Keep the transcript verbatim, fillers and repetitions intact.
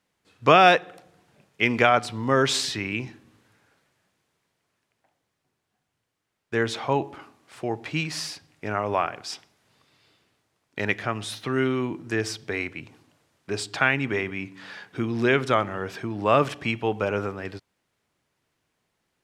But in God's mercy, there's hope for peace in our lives. And it comes through this baby, this tiny baby who lived on earth, who loved people better than they deserved.